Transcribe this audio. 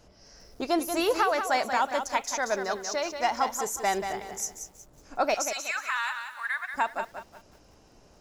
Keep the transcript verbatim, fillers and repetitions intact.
You can, you can see, see how it's how like it's about, about the texture, texture of a milkshake, milkshake that helps suspend things. things. Okay, okay, so you have a quarter of a cup of